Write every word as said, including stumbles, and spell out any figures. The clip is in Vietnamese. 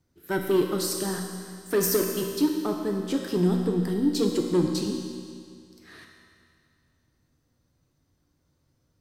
Và vì Oscar phải dột kịp chiếc Open trước khi nó tung cánh trên trục đường chính.